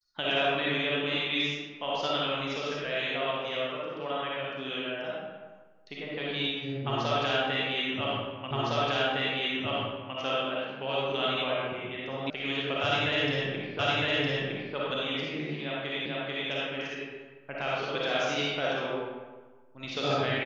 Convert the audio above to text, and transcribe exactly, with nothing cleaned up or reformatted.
अगर आपने रियल में इंग्लिश ऑप्शन अगर उन्नीस सौ से पहले का और दिया होता तो थोड़ा मैं कंफ्यूज हो जाता। ठीक है, क्योंकि हम सब जानते हैं कि ये तो अब हम सब जानते हैं कि ये तो अब मतलब बहुत पुरानी पार्टी है ये तो उन्हीं, लेकिन मुझे पता नहीं था ये जनवरी पता नहीं था ये जनवरी कब बनी है। ठीक है, लेकिन आपके लिए आपके विकल्प में से अठारह सौ पचासी एक था जो उन्नीस सौ से पहले